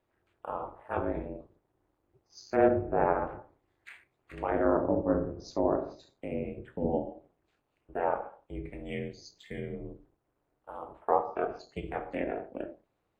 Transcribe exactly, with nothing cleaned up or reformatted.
Uh, having said that, MITRE open sourced a tool that you can use to um, process P CAP data with.